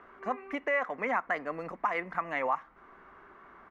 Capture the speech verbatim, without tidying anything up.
ถ้าพี่เต้เขาไม่อยากแต่งกับมึงเขาไปมึงทำไงวะ